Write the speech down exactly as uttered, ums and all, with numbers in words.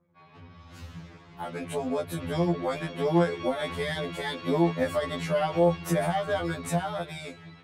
I've been told what to do, when to do it, when I can and can't do, if I can travel. To have that mentality